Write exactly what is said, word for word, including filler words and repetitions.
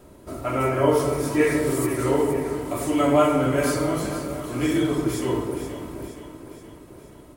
Ανανεώσαν τη σχέση με τον Χριστό, αφού λαμβάνουμε μέσα μας τον ίδιο τον Χριστό.